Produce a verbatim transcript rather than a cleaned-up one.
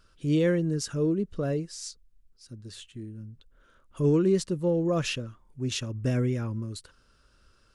"Here in this holy place," said the student, "holiest of all Russia, we shall bury our most